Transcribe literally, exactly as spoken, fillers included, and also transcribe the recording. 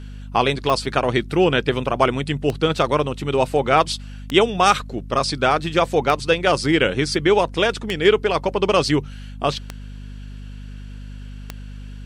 Além de classificar ao Retrô, né, teve um trabalho muito importante agora no time do Afogados e é um marco para a cidade de Afogados da Engazeira. Recebeu o Atlético Mineiro pela Copa do Brasil. Acho